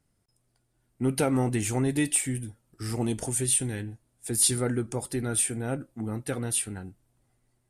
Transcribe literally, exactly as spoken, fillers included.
Notamment des journées d'études, journées professionnelles, festivals de portée nationale ou internationale.